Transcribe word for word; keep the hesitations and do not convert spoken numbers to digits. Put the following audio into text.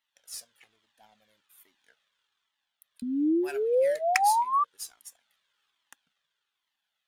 as some kind of a dominant figure. Why don't we hear it just so you know what this sounds like?